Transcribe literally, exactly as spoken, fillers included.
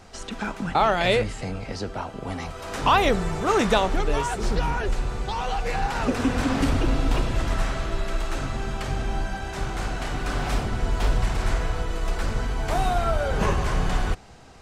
Just about winning. All right. Everything is about winning. I am really down for this. This is... all of you!